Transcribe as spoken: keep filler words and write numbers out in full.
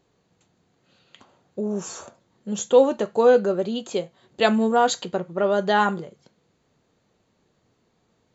уф ну что вы такое говорите прям мурашки по проводам блядь